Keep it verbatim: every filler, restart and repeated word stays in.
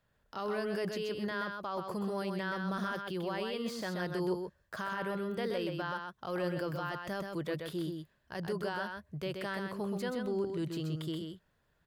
ꯑꯧꯔꯪꯒꯖꯦꯕꯅ ꯄꯥꯎꯈꯨꯝ ꯑꯣꯏꯅ ꯃꯍꯥꯛꯀꯤ ꯋꯥꯌꯦꯜꯁꯪ ꯑꯗꯨ ꯈꯥꯔꯣꯝꯗ ꯂꯩꯕ ꯑꯧꯔꯪꯒꯕꯥꯗꯇ ꯄꯨꯔꯛꯈꯤ ꯑꯗꯨꯒ ꯗꯦꯛꯀꯥꯟ ꯈꯣꯡꯖꯪꯕꯨ ꯂꯨꯆꯤꯡꯈꯤ꯫